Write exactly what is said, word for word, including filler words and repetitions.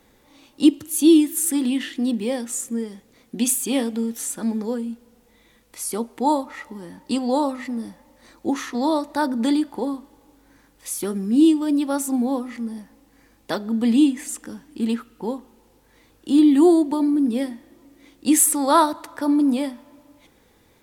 И птицы лишь небесные беседуют со мной. Все пошлое и ложное ушло так далеко, все мило невозможное так близко и легко. И любо мне, и сладко мне,